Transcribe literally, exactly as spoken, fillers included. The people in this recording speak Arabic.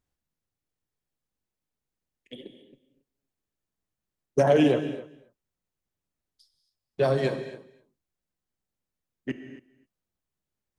ده حقيقة. ده حقيقة.